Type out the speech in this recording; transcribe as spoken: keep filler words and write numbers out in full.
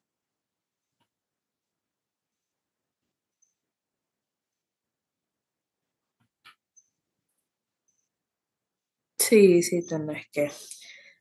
Sí, sí, tenés que.